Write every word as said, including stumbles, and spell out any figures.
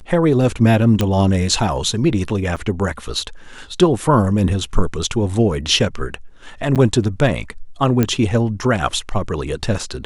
Harry left Madame Delaunay's house immediately after breakfast, still firm in his purpose to avoid Shepherd, and went to the bank, on which he held drafts properly attested.